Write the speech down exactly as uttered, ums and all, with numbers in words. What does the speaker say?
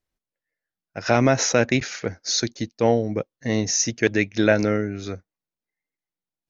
Ramassarif ce qui tombe ainsi que des glaneuses.